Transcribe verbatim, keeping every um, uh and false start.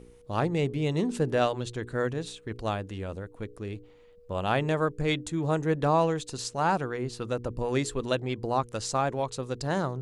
"I may be an infidel, Mister Curtis," replied the other quickly, "but I never paid two hundred dollars to Slattery so that the police would let me block the sidewalks of the town."